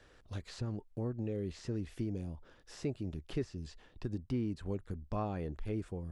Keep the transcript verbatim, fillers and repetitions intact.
like some ordinary silly female, sinking to kisses, to the deeds one could buy and pay for.